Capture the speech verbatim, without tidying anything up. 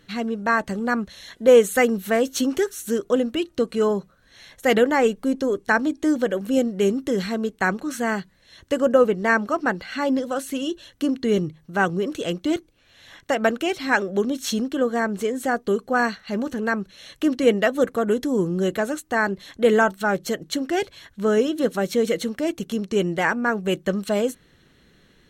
hai mươi ba tháng năm để giành vé chính thức dự Olympic Tokyo. Giải đấu này quy tụ tám mươi tư vận động viên đến từ hai mươi tám quốc gia. Taekwondo Việt Nam góp mặt hai nữ võ sĩ Kim Tuyền và Nguyễn Thị Ánh Tuyết. Tại bán kết hạng bốn mươi chín ki lô gam diễn ra tối qua hai mươi mốt tháng năm, Kim Tuyền đã vượt qua đối thủ người Kazakhstan để lọt vào trận chung kết. Với việc vào chơi trận chung kết thì Kim Tuyền đã mang về tấm vé